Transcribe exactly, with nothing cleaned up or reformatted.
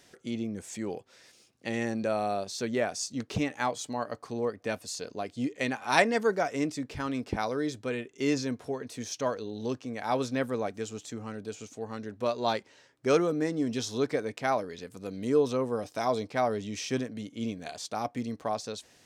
eating the fuel. And uh, so, yes, you can't outsmart a caloric deficit. Like you, and I never got into counting calories, but it is important to start looking. I was never like, this was two hundred, this was four hundred. But like, go to a menu and just look at the calories. If the meal's over a thousand calories, you shouldn't be eating that. Stop eating processed.